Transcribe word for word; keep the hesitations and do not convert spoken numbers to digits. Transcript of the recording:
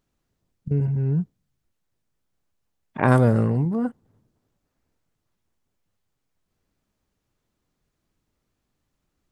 Uhum. Caramba.